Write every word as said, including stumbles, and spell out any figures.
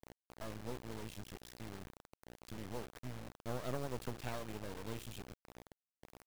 our work relationships to to be work. Mm-hmm. I, I don't want the totality of our relationship